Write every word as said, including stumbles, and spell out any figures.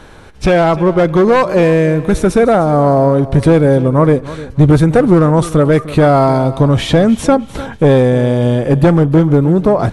C'era proprio a Gogò e questa sera ho il piacere e l'onore di presentarvi una nostra vecchia conoscenza e, e diamo il benvenuto a